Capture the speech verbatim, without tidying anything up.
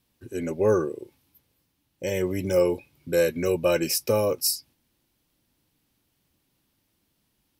in the world. And we know that nobody's thoughts